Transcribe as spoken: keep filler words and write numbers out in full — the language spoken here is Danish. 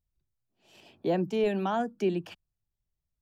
Jamen, det er jo en meget delikat